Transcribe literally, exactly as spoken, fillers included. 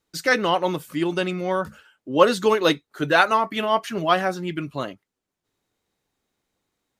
this guy not on the field anymore? What is going, like, could that not be an option? Why hasn't he been playing?